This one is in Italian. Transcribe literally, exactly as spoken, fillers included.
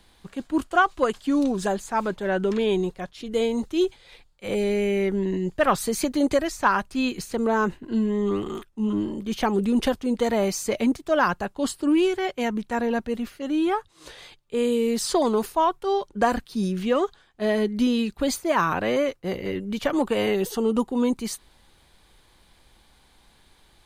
che purtroppo è chiusa il sabato e la domenica, accidenti. Eh, però se siete interessati, sembra mh, mh, diciamo di un certo interesse. È intitolata Costruire e abitare la periferia e sono foto d'archivio eh, di queste aree, eh, diciamo che sono documenti